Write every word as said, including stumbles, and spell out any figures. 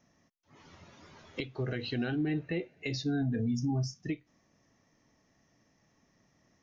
Ecorregionalmente es un endemismo estricto.